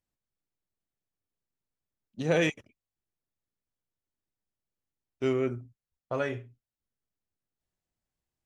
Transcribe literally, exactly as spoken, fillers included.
E aí, tudo? Fala aí.